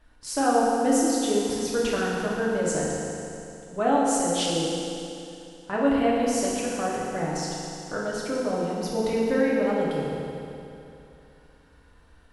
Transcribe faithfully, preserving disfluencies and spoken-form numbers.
So Missus Jewkes has returned from her visit. "Well," said she, "I would have you set your heart at rest, for Mister Williams will do very well again.